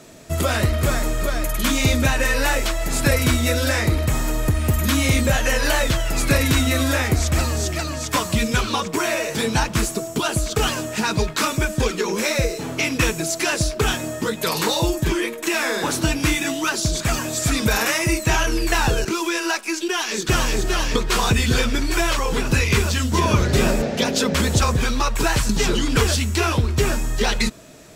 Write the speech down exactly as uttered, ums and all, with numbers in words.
Bang, bang, bang. You ain't about that life, stay in your lane. You ain't about that life, stay in your lane. Fucking up my bread, then I guess the bus. Have them coming for your head, in the discussion. Break the whole brick down, what's the need in rushing? See about eighty thousand dollars, blew it like it's nothing. Bacardi lemon marrow with the engine roaring. Got your bitch off in my passenger, you know she going. Got these